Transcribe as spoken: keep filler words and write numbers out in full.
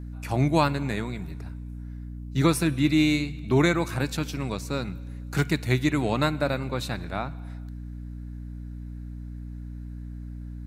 경고하는 내용입니다. 이것을 미리 노래로 가르쳐 주는 것은 그렇게 되기를 원한다라는 것이 아니라